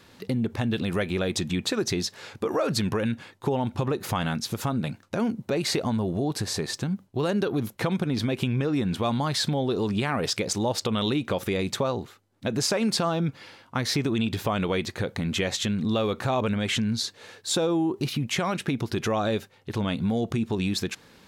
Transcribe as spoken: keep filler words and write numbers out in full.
independently regulated utilities, but roads in Britain call on public finance for funding. Don't base it on the water system. We'll end up with companies making millions while my small little Yaris gets lost on a leak off the A twelve. At the same time, I see that we need to find a way to cut congestion, lower carbon emissions, so if you charge people to drive, it'll make more people use the... Tr-